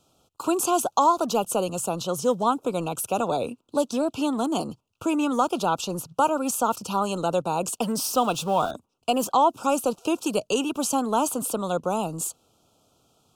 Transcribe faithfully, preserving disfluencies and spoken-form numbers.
Quince has all the jet-setting essentials you'll want for your next getaway, like European linen, premium luggage options, buttery soft Italian leather bags, and so much more. And is all priced at fifty to eighty percent less than similar brands.